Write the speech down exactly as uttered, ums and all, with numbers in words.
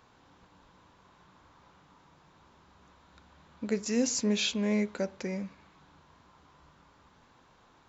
где смешные коты